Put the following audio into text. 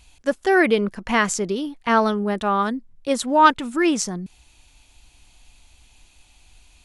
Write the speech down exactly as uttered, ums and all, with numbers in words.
The third incapacity, Allen went on, is want of reason.